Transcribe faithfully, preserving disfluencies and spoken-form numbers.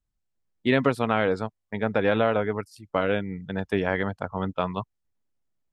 ir en persona a ver eso. Me encantaría, la verdad, que participar en, en este viaje que me estás comentando.